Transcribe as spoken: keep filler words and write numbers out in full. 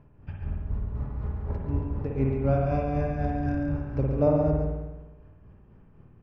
They drank the blood